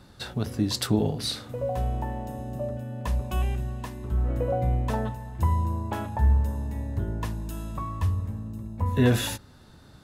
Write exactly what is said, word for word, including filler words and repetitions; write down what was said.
with these tools. If